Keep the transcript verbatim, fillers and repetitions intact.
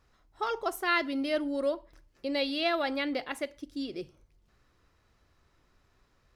holko saabi nder wuro ina yeewa nyande aset kikiiɗe